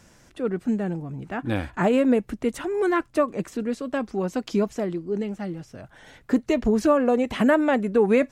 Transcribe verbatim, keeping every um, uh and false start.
조를 푼다는 겁니다. 네. 아이엠에프 때 천문학적 액수를 쏟아부어서 기업 살리고 은행 살렸어요. 그때 보수 언론이 단 한마디도 왜